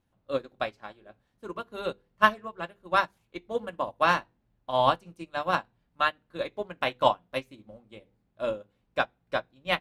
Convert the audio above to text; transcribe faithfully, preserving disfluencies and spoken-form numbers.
เออกูไปช้าอยู่แล้วสรุปก็คือถ้าให้รวบรัดก็คือว่าไอ้ปุ้มมันบอกว่าอ๋อจริงๆแล้วว่ามันคือไอ้ปุ้มมันไปก่อนไปสี่โมงเย็นเออกับกับอีเนี่ย